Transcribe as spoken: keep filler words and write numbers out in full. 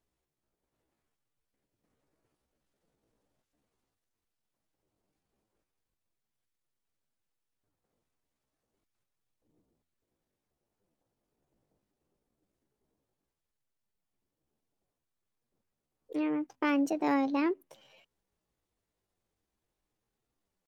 Evet, bence de öyle.